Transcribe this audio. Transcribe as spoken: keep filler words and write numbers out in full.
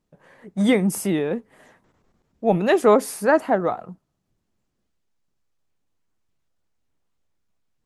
硬气。我们那时候实在太软了。